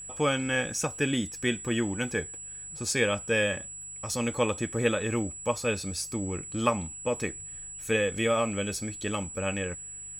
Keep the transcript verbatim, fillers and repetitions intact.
På en satellitbild på jorden typ, så ser du att det, alltså om du kollar typ på hela Europa, så är det som en stor lampa typ. För det, vi använder så mycket lampor här nere.